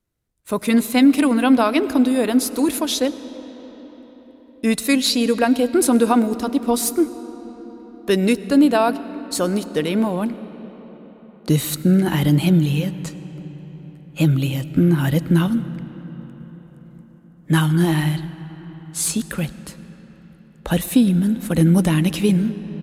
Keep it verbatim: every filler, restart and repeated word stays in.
For kun fem kroner om dagen kan du gjøre en stor forskjell. Utfyll giroblanketten som du har mottatt i posten. Benytt den i dag, så nytter det i morgen. Duften er en hemmelighet. Hemmeligheten har et navn. Navnet er Secret, parfymen for den moderne kvinnen.